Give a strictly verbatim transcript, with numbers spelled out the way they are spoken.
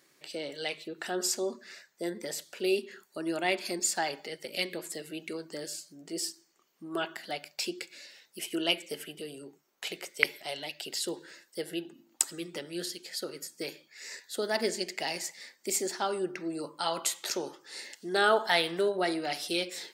Okay, like you cancel, then there's play. On your right hand side at the end of the video, there's this mark like tick. If you like the video, you click the I like it. So the vid I mean the music, so it's there. So that is it, guys. This is how you do your outro. Now I know why you are here.